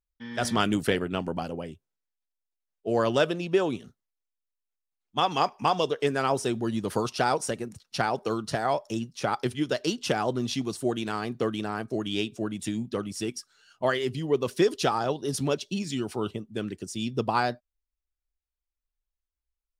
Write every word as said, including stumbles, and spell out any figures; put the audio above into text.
That's my new favorite number, by the way. Or eleven billion. My, my, my mother, and then I'll say, were you the first child, second child, third child, eighth child? If you're the eighth child, then she was forty-nine, thirty-nine, forty-eight, forty-two, thirty-six. All right, if you were the fifth child, it's much easier for him, them to conceive. The bi